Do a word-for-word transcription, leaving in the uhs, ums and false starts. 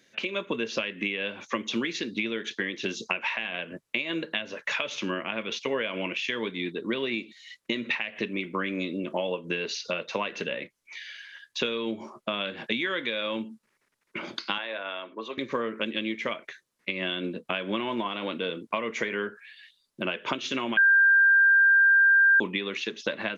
Came up with this idea from some recent dealer experiences I've had. And as a customer, I have a story I want to share with you that really impacted me bringing all of this uh, to light today. So uh, a year ago, I uh, was looking for a, a new truck, and I went online. I went to Auto Trader, and I punched in all my dealerships that had